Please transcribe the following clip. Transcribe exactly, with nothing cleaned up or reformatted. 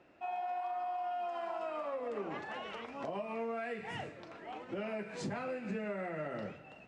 All right, the challenger